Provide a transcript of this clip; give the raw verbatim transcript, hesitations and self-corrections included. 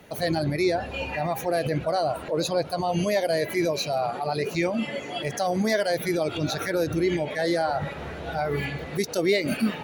en Almería, y además fuera de temporada. Por eso le estamos muy agradecidos a, a la Legión, estamos muy agradecidos al consejero de Turismo que haya visto bien